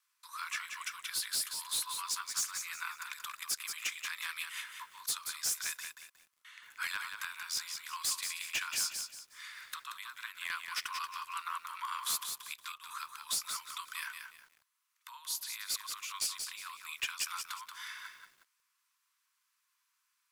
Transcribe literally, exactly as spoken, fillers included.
Poslucháči, počujte si slova zamyslenie nad liturgickými čítaniami Popolcovej stredy. Hľa teraz je milostivý čas. Toto vyjadrenie apoštola Pavla nám pomáha vstúpiť do ducha pôstneho obdobia. Pôst je v skutočnosti príhodný čas na to,